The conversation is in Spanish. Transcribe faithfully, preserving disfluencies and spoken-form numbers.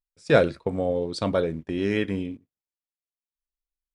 especial, como San Valentín y...